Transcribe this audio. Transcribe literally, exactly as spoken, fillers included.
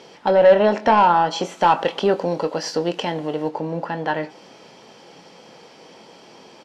Allora, in realtà ci sta, perché io comunque questo weekend volevo comunque andare